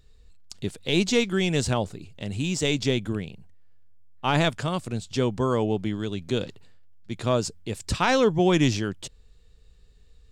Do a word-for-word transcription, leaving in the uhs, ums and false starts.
If A J Green is healthy and he's A J Green, I have confidence Joe Burrow will be really good. Because if Tyler Boyd is your t-